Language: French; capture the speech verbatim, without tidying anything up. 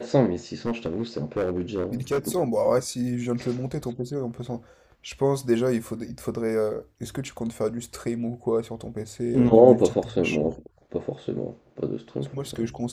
quatre cents, mais six cents, je t'avoue, c'est un peu hors budget, hein. mille quatre cents, bon ouais, si je viens de te le monter ton P C, on peut s'en... Je pense déjà, il faut, il te faudrait... euh, Est-ce que tu comptes faire du stream ou quoi sur ton P C, euh, du Non, pas multitâche? forcément. Pas forcément. Pas de stream Parce que moi, ce que je forcément. conseille,